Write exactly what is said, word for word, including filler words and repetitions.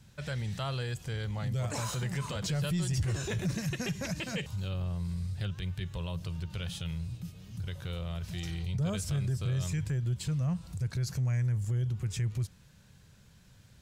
Sănătatea mentală este mai da. importantă decât toate. Cea fizică. um, helping people out of depression. Cred că ar fi interesant. Da, spre depresie să... te duce, da? Dar crezi că mai ai nevoie după ce ai pus